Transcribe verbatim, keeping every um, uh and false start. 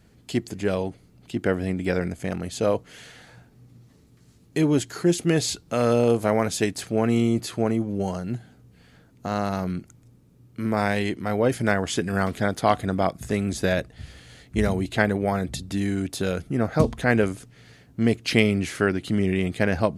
keep the gel, keep everything together in the family. So it was Christmas of, I want to say twenty twenty-one. Um, my my wife and I were sitting around kind of talking about things that, you know, we kind of wanted to do to, you know, help kind of make change for the community and kind of help